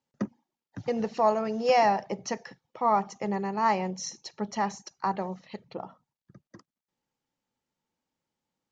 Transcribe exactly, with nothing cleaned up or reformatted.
In the following year it took part in an alliance to protest Adolf Hitler.